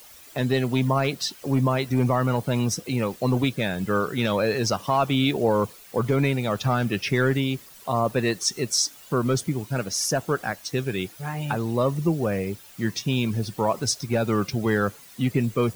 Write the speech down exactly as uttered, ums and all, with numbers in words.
And then we might we might do environmental things, you know, on the weekend, or you know, as a hobby, or or donating our time to charity. Uh, but it's it's for most people kind of a separate activity. Right. I love the way your team has brought this together to where you can both